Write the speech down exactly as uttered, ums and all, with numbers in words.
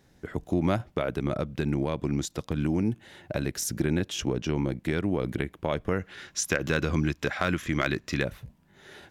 الحكومة بعدما أبدى النواب المستقلون أليكس غرينتش وجو ماكجير وغريغ بايبر استعدادهم للتحالف مع الائتلاف.